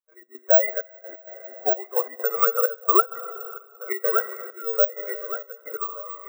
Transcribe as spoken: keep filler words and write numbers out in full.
les détails là-dessus. Pour aujourd'hui, ça nous mènerait un peu loin, mais vous pouvez la ligne de l'oreille facilement.